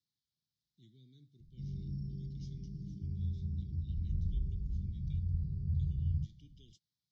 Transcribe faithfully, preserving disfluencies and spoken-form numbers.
Igualment proposa ubicacions profundes amb almenys doble profunditat que la longitud dels